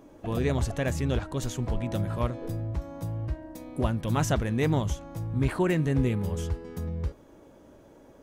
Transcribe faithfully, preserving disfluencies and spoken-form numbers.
podríamos estar haciendo las cosas un poquito mejor. Cuanto más aprendemos, mejor entendemos.